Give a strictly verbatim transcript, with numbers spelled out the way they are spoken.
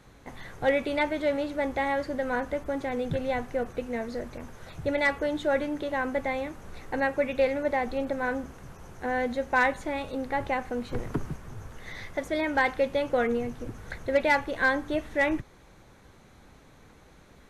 और रेटिना पे जो इमेज बनता है उसको दिमाग तक पहुंचाने के लिए आपके ऑप्टिक नर्व्स होते हैं। ये मैंने आपको इन शॉर्ट इनके काम बताए हैं। अब मैं आपको डिटेल में बताती हूँ इन तमाम जो पार्ट्स हैं इनका क्या फंक्शन है। सबसे पहले हम बात करते हैं कॉर्निया की। तो बेटे आपकी आँख के फ्रंट